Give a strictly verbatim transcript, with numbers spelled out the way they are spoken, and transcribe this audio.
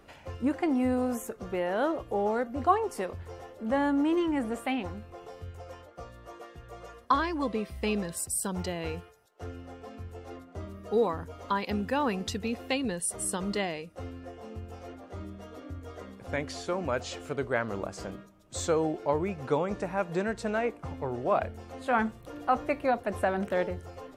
You can use will or be going to. The meaning is the same. I will be famous someday. Or, I am going to be famous someday. Thanks so much for the grammar lesson. So, are we going to have dinner tonight, or what? Sure. I'll pick you up at seven thirty.